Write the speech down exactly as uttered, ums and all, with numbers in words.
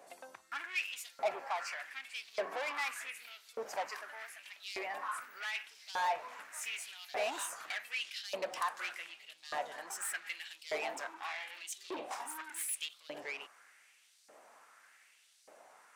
Hungary is an agricultural country. You have very nice seasonal fruits, vegetables, and Hungarians like to buy seasonal things. Every kind of paprika you could imagine, and this is something the Hungarians are always cooking. It's like a staple ingredient.